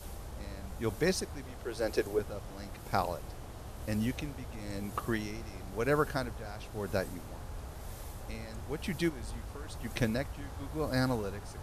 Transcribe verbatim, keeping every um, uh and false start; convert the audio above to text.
And you'll basically be presented with a blank palette. And you can begin creating whatever kind of dashboard that you want. And what you do is you first, you connect your Google Analytics